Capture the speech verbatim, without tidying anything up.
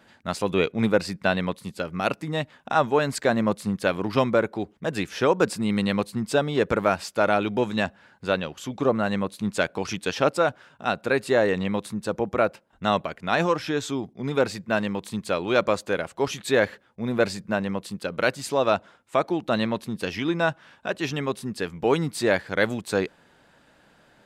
Nasleduje univerzitná nemocnica v Martine a vojenská nemocnica v Ružomberku. Medzi všeobecnými nemocnicami je prvá Stará Ľubovňa, za ňou súkromná nemocnica Košice-Šaca a tretia je nemocnica Poprad. Naopak najhoršie sú univerzitná nemocnica Luja Pastéra v Košiciach, univerzitná nemocnica Bratislava, fakultná nemocnica Žilina a tiež nemocnice v Bojniciach, Revúcej